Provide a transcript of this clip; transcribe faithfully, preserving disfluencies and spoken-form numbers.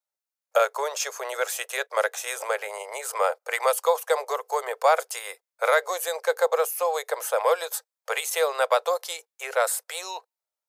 Окончив университет марксизма-ленинизма при Московском горкоме партии, Рогозин, как образцовый комсомолец, присел на потоки и распил